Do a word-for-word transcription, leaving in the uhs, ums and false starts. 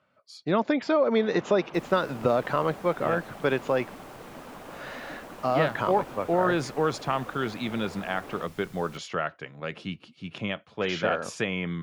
You don't think so? I mean, it's like it's not the comic book arc, yeah. but it's like a yeah. comic or, book or arc. is or is Tom Cruise even as an actor a bit more distracting? Like he he can't play sure. that same